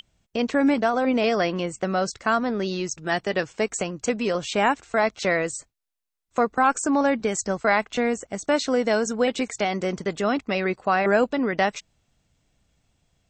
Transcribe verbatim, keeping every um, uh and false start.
Intramedullary nailing is the most commonly used method of fixing tibial shaft fractures. For proximal or distal fractures, especially those which extend into the joint, may require open reduction.